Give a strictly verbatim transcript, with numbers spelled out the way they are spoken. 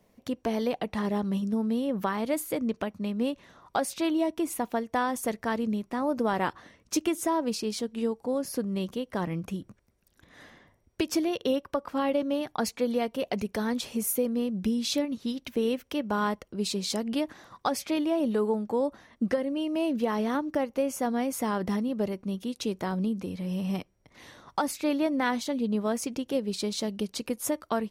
के पहले अठारह महीनों में वायरस से निपटने में ऑस्ट्रेलिया की सफलता सरकारी नेताओं द्वारा चिकित्सा विशेषज्ञों को सुनने के कारण थी। पिछले एक पखवाड़े में ऑस्ट्रेलिया के अधिकांश हिस्से में भीषण हीट वेव के बाद विशेषज्ञ ऑस्ट्रेलियाई लोगों को गर्मी में व्यायाम करते समय सावधानी बरतने की चेतावनी दे रहे हैं। ऑस्ट्रेलियन नेशनल यूनिवर्सिटी के विशेषज्ञ चिकित्सक और